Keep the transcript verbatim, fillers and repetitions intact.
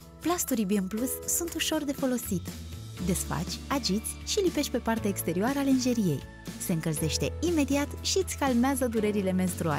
Plasturii B M Plus sunt ușor de folosit. Desfaci, agiți și lipești pe partea exterioară a lenjeriei. Se încălzește imediat și îți calmează durerile menstruale.